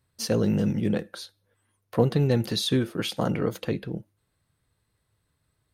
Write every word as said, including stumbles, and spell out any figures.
selling them eunuchs, prompting them to sue for slander of title.